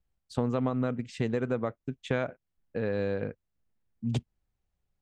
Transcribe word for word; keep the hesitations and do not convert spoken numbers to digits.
Son zamanlardaki şeylere de baktıkça e,